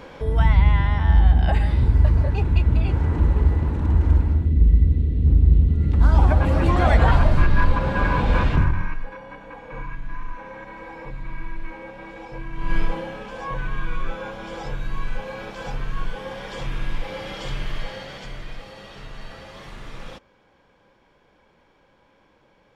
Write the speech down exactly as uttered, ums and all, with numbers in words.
Wow. Oh, what are you doing?